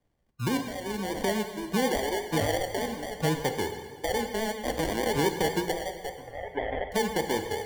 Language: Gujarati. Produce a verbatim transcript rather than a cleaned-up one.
ડિસેલિનેશન સીધું વાયરસ દ્વારા પણ થઈ શકે, પરંતુ અપૂર્ણ રોગ પ્રતિકારક પ્રતિકાર દ્વારા થઈ શકે છે.